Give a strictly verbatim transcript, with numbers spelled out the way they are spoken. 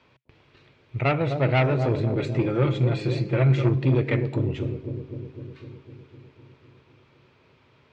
Rares vegades els investigadors necessitaran sortir d'aquest conjunt.